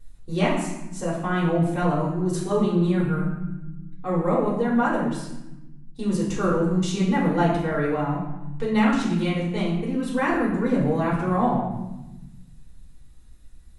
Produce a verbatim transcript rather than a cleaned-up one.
"Yes," said a fine old fellow who was floating near her. "A row of their mothers." He was a turtle whom she had never liked very well, but now she began to think that he was rather agreeable after all.